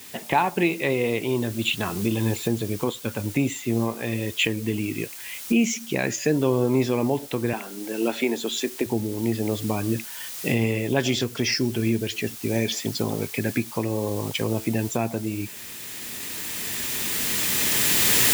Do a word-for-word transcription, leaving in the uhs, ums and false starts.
Capri è inavvicinabile, nel senso che costa tantissimo e c'è il delirio. Ischia, essendo un'isola molto grande, alla fine sono sette comuni se non sbaglio, e là ci sono cresciuto io per certi versi, insomma, perché da piccolo c'era una fidanzata di